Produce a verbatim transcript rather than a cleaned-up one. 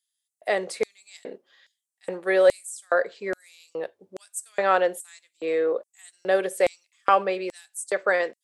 and tuning in and really start hearing what's going on inside of you and noticing how maybe that's different